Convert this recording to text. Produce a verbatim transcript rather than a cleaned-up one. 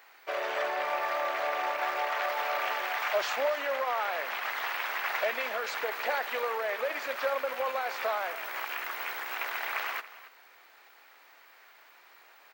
Aishwarya Rai, ending her spectacular reign. Ladies and gentlemen, one last time.